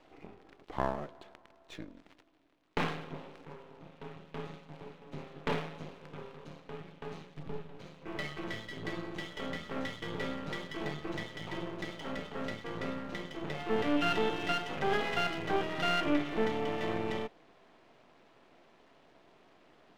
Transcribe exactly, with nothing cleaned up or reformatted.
Part two.